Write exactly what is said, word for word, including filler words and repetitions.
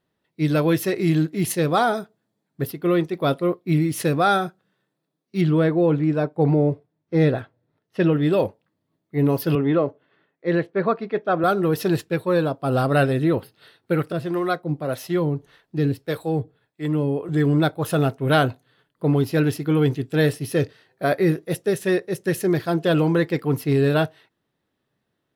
Y luego dice, y, y se va, versículo veinticuatro, y se va y luego olvida cómo era. Se le olvidó y no se le olvidó. El espejo aquí que está hablando es el espejo de la palabra de Dios, pero está haciendo una comparación del espejo you know, de una cosa natural. Como decía el versículo veintitrés, dice, este es, este es semejante al hombre que considera